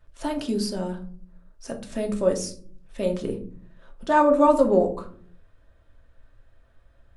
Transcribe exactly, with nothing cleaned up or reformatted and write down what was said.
"Thank you, sir," said the faint voice, faintly, "but I would rather walk."